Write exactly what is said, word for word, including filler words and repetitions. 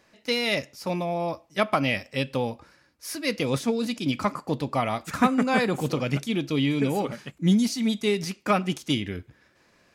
でそのやっぱねえっと全てを正直に書くことから考えることができるというのを身に染みて実感できている。